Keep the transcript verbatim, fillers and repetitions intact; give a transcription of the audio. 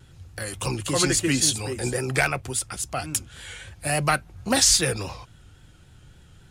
uh, communication, communication space, space. No, and then Ghana Post as part. Mm. Uh, but Messi, no,